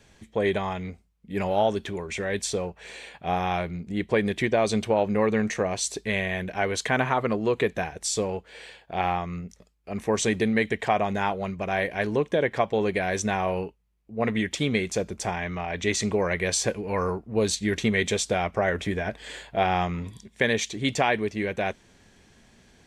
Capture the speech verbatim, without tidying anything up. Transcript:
played on, you know, all the tours, right? So um, you played in the two thousand twelve Northern Trust, and I was kind of having a look at that. So um, unfortunately didn't make the cut on that one, but I, I looked at a couple of the guys. Now, one of your teammates at the time, uh, Jason Gore, I guess, or was your teammate just uh, prior to that, um, finished, he tied with you at that